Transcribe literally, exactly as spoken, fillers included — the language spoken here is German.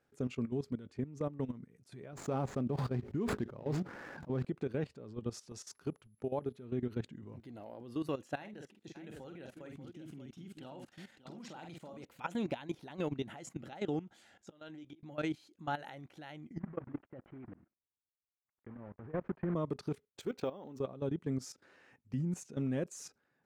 dann schon los mit der Themensammlung. Zuerst sah es dann doch recht dürftig aus, mhm. aber ich gebe dir recht, also das, das Skript bordet ja regelrecht über. Genau, aber so soll es sein. Das gibt eine schöne Folge, da freue ich mich definitiv drauf. Darum schlage ich vor, wir quasseln gar nicht lange um den heißen Brei rum, sondern wir geben euch mal einen kleinen Überblick der Themen. Genau, das erste Thema betrifft Twitter, unser aller Lieblingsdienst im Netz.